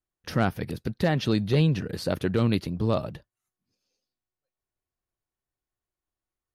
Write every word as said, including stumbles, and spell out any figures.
Traffic is potentially dangerous after donating blood.